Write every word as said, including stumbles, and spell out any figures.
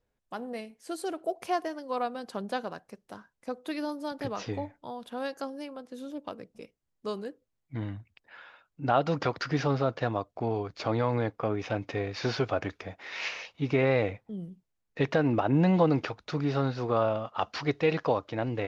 맞네. 수술을 꼭 해야 되는 거라면 전자가 낫겠다. 격투기 선수한테 그치. 맞고, 어, 정형외과 선생님한테 수술 받을게. 너는? 음. 나도 격투기 선수한테 맞고 정형외과 의사한테 수술 받을게. 이게 응. 일단 맞는 거는 격투기 선수가 아프게 때릴 것 같긴 한데